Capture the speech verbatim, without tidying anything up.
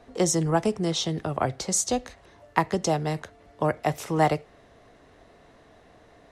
is in recognition of artistic, academic, or athletic